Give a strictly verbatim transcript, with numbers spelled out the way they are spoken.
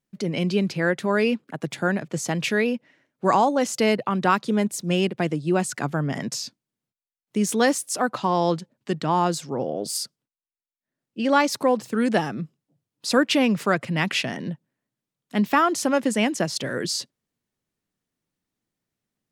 in Indian Territory at the turn of the century were all listed on documents made by the U S government. These lists are called the Dawes Rolls. Eli scrolled through them, searching for a connection, and found some of his ancestors.